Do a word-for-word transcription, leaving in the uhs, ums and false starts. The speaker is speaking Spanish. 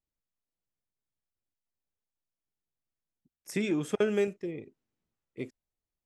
Sí, usualmente.